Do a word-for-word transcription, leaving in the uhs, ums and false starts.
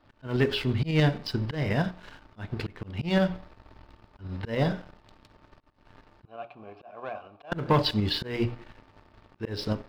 an ellipse from here to there, I can click on here and there, and then I can move that around. And down the bottom you see there's a